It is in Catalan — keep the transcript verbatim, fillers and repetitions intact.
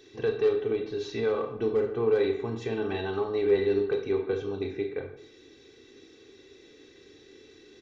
Centre té autorització d'obertura i funcionament en el nivell educatiu que es modifica.